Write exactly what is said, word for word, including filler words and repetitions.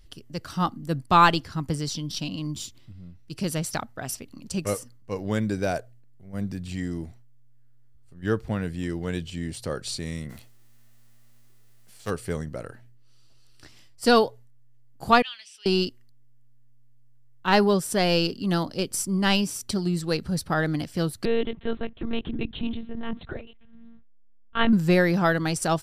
the comp, the body composition change mm-hmm. because I stopped breastfeeding. It takes. But, but when did that? When did you, from your point of view, when did you start seeing, start feeling better? So, quite honestly, I will say, you know, it's nice to lose weight postpartum, and it feels good. It feels like you're making big changes, and that's great. I'm very hard on myself